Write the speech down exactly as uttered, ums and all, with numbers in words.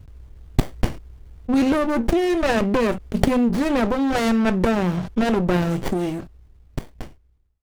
Wi lobo tye me adek i kin jami abongwen madongo ma lubanga ocweyo.